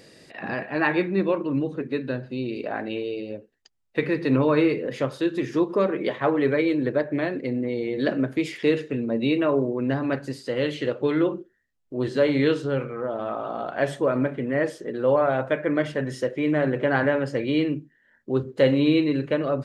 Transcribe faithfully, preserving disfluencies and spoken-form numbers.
انا عاجبني برضو المخرج جدا فيه يعني. فكرة إن هو إيه شخصية الجوكر يحاول يبين لباتمان إن لأ مفيش خير في المدينة وإنها ما تستاهلش ده كله. وإزاي يظهر آه، أسوأ ما في الناس، اللي هو فاكر مشهد السفينة اللي كان عليها مساجين والتانيين اللي كانوا